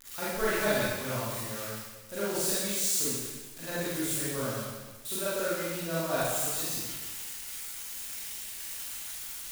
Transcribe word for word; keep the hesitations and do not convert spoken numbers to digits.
I pray heaven will help me, Lord, that it will send me to sleep, and that the goose may burn, so that there may be none left for to see.